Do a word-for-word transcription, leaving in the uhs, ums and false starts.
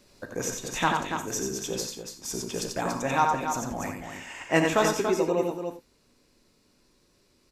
This is just happening. This is just, just this is just bound to happen at some point. And trust could be the little, little